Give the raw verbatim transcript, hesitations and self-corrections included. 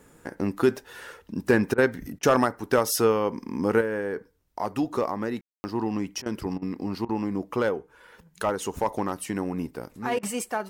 încât te întrebi ce ar mai putea să readucă America în jurul unui centru, în jurul unui nucleu care să o facă o națiune unită. A existat